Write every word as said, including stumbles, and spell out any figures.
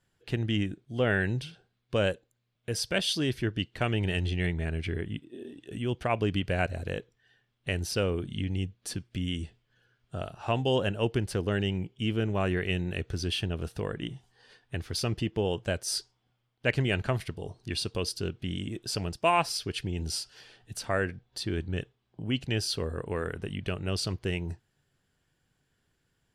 can be learned, but especially if you're becoming an engineering manager, you, you'll probably be bad at it. And so you need to be uh, humble and open to learning even while you're in a position of authority. And for some people, that's that can be uncomfortable. You're supposed to be someone's boss, which means it's hard to admit weakness or or that you don't know something.